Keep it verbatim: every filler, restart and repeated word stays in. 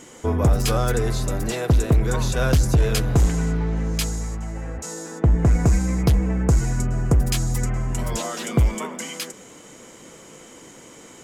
Базарить, что не в деньгах счастье.